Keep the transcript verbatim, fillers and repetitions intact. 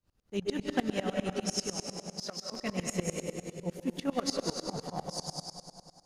Les deux premières éditions sont organisées au Futuroscope en France.